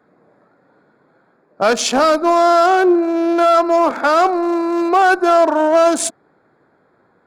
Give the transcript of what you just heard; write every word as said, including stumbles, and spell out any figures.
أشهد أن محمدًا رسول